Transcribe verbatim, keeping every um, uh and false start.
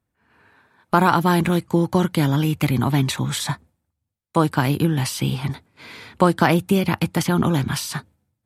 Vara-avain roikkuu korkealla liiterin oven suussa. Poika ei yllä siihen. Poika ei tiedä, että se on olemassa.